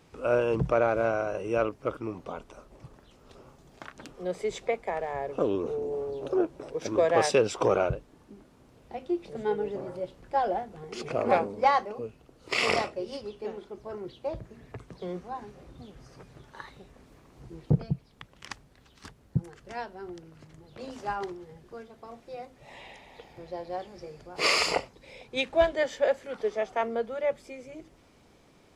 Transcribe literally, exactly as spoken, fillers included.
a parar a árvore para que não parta. Não se especar a árvore, ou, ou escorar. Pode ser escorar. Aqui costumamos dizer escala, não é? Escala. Telhado, já cair e temos que pôr um esteque. Hum. Um esteque, uma trava, uma viga, uma coisa qualquer. Os jajaras é igual. E quando a fruta já está madura é preciso ir?